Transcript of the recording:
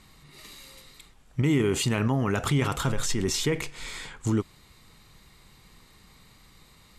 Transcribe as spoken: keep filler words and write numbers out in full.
Mais euh, finalement, la prière a traversé les siècles. Vous le